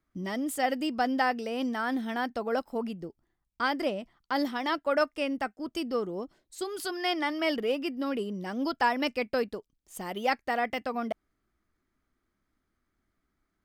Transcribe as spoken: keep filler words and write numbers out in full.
ನನ್ ಸರದಿ ಬಂದಾಗ್ಲೇ ನಾನ್ ಹಣ ತಗೊಳಕ್ ಹೋಗಿದ್ದು, ಆದ್ರೆ ಅಲ್ಲ್ ಹಣ ಕೊಡೋಕೇಂತ ಕೂತಿದ್ದೋರು ಸುಮ್ಸುಮ್ನೇ ನನ್ಮೇಲ್ ರೇಗಿದ್ನೋಡಿ ನಂಗೂ ತಾಳ್ಮೆ ಕೆಟ್ಟೋಯ್ತು, ಸರ್ಯಾಗ್ ತರಾಟೆ ತಗೊಂಡೆ.